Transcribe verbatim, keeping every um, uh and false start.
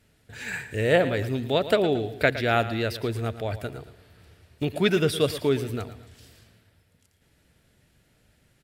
É, mas não bota o cadeado e as coisas na porta, não. Não cuida das suas coisas, não.